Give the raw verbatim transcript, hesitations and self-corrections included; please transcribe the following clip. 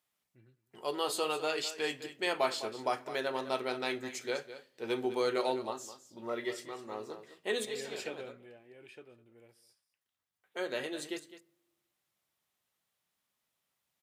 Ondan sonra da işte gitmeye başladım. Baktım elemanlar benden güçlü. Dedim bu böyle olmaz. Bunları geçmem lazım. Henüz yarışa döndü yani. Yarışa döndü biraz. Öyle henüz geç